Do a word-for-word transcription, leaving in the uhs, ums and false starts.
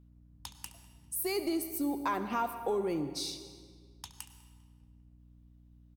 See these two and half orange.